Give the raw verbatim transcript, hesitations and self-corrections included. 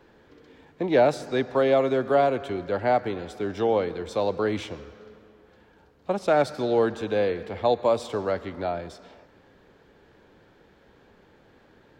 And yes, they pray out of their gratitude, their happiness, their joy, their celebration. Let us ask the Lord today to help us to recognize